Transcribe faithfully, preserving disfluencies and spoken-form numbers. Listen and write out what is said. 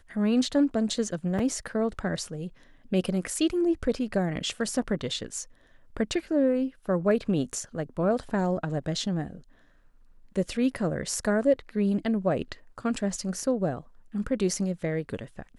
arranged on bunches of nice curled parsley, make an exceedingly pretty garnish for supper dishes, particularly for white meats like boiled fowl à la béchamel. The three colours, scarlet, green and white, contrasting so well and producing a very good effect.